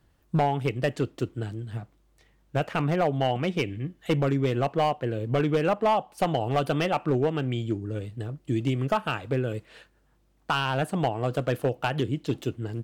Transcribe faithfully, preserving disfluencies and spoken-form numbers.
มองเห็นแต่จุดจุดนั้นครับแล้วทำให้เรามองไม่เห็นไอ้บริเวณรอบๆไปเลยบริเวณรอบๆสมองเราจะไม่รับรู้ว่ามันมีอยู่เลยนะครับอยู่ดีมันก็หายไปเลยตาและสมองเราจะไปโฟกัสอยู่ที่จุดจุดนั้น